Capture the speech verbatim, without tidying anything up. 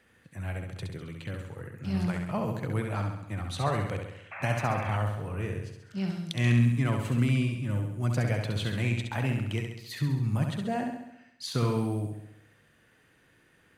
and I didn't particularly care for it. And yeah. I was like, oh, okay, wait, I'm, you know, I'm sorry, but that's how powerful it is. Yeah. And, you know, for me, you know, once I got to a certain age, I didn't get too much of that. So